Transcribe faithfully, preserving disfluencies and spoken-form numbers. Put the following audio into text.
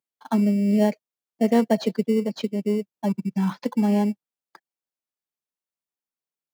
анынньыар өрө бачыгырыы-бачыгырыы, аргыынаахтык майан